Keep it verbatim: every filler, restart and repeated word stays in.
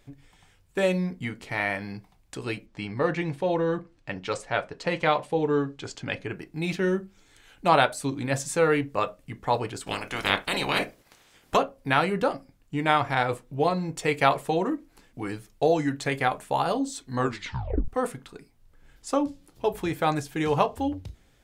Then you can delete the merging folder and just have the takeout folder just to make it a bit neater. Not absolutely necessary, but you probably just want to do that anyway. But now you're done. You now have one takeout folder with all your takeout files merged perfectly. So hopefully you found this video helpful.